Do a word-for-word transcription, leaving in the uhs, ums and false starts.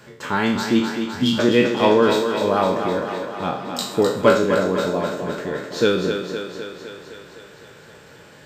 times the budgeted hours allowed here, uh, for budgeted hours allowed for the period. So the